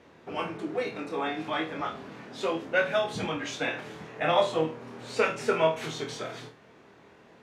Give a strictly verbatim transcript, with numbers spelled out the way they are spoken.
I want him to wait until I invite him out. So that helps him understand, and also sets him up for success.